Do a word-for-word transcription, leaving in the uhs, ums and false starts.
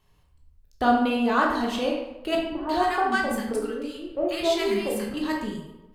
તમને યાદ હશે કે હરપ્પન સંસ્કૃતિ એ શહેરી સદી હતી.